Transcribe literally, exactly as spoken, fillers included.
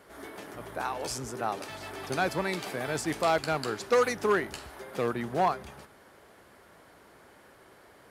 of thousands of dollars. Tonight's winning Fantasy five numbers: thirty-three, thirty-one,